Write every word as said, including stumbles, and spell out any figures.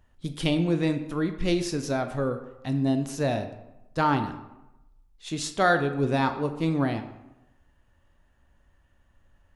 He came within three paces of her and then said, "Dinah." She started without looking round.